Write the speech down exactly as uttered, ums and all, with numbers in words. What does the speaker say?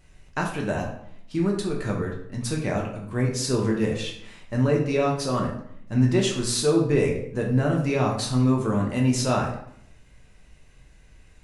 After that, he went to a cupboard and took out a great silver dish, and laid the ox on it, and the dish was so big that none of the ox hung over on any side.